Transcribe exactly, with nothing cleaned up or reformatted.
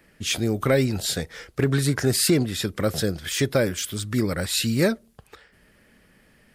украинцы, приблизительно семьдесят процентов считают, что сбила Россия.